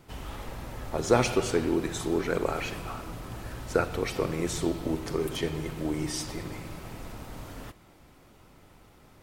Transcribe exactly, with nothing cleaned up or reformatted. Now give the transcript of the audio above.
A zašto se ljudi služe lažima? Zato što nisu utvrđeni u istini.